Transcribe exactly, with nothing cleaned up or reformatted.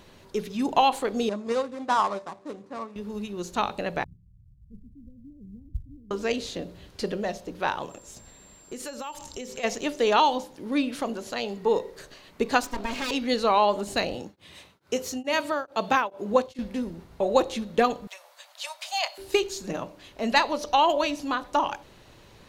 If you offered me a million dollars, I couldn't tell you who he was talking about. To domestic violence. It's as, off, it's as if they all read from the same book because the behaviors are all the same. It's never about what you do or what you don't do. You can't fix them. And that was always my thought.